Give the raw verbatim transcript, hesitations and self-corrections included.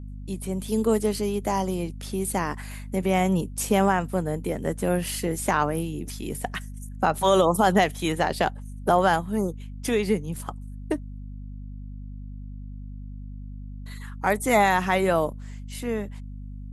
以前听过，就是意大利披萨那边你千万不能点的就是夏威夷披萨，把菠萝放在披萨上，老板会追着你跑。而且还有是